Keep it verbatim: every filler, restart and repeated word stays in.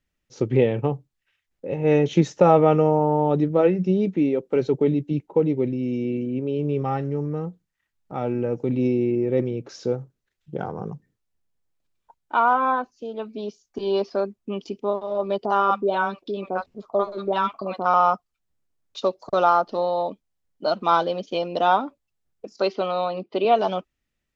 pezzo pieno. E ci stavano di vari tipi, ho preso quelli piccoli, quelli i mini Magnum, al, quelli remix, si chiamano. Ah, sì, li ho visti, sono tipo metà bianchi, metà cioccolato bianco, metà cioccolato normale, mi sembra. E poi sono in teoria alla